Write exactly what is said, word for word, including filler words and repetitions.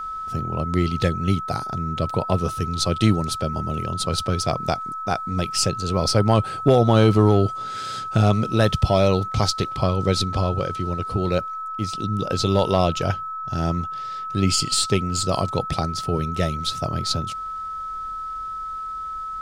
I think, well, I really don't need that, and I've got other things I do want to spend my money on. So I suppose that that, that makes sense as well. So my while my overall um, lead pile, plastic pile, resin pile, whatever you want to call it, is is a lot larger. Um, at least it's things that I've got plans for in games, if that makes sense.